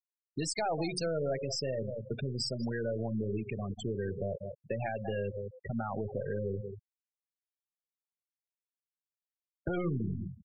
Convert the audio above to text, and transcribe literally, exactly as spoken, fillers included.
This got leaked earlier, like I said, because of some weirdo wanted to leak it on Twitter, but they had to come out with it early. Boom.